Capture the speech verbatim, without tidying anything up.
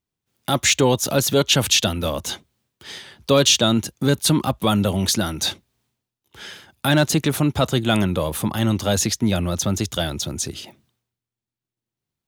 Absturz als Wirtschaftsstandort. Deutschland wird zum Abwanderungsland. Ein Artikel von Patrick Langendorf vom einunddreißigsten Januar zweitausenddreiundzwanzig.